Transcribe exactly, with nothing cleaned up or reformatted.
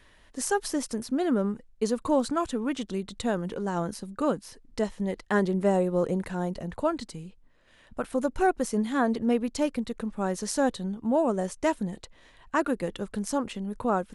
The subsistence minimum is of course not a rigidly determined allowance of goods, definite and invariable in kind and quantity, but for the purpose in hand it may be taken to comprise a certain, more or less definite, aggregate of consumption required for